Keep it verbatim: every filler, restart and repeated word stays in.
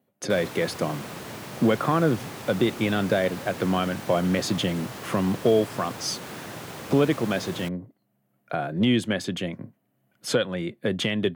today's guest on. We're kind of a bit inundated at the moment by messaging from all fronts. Political messaging, uh, news messaging, certainly agendered